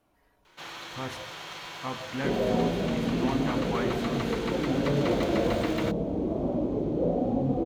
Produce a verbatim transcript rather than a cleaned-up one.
First, a blood force is not a poison.